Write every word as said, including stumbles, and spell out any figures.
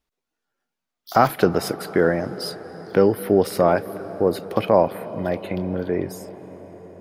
After this experience, Bill Forsyth was put off making movies.